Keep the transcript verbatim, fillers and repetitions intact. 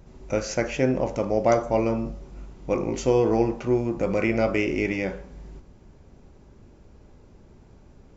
A section of the mobile column will also roll through the Marina Bay area.